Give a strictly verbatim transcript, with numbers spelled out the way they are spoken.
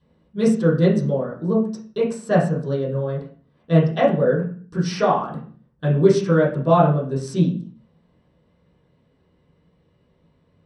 Mister Dinsmore looked excessively annoyed, and Edward pshawed and wished her at the bottom of the sea.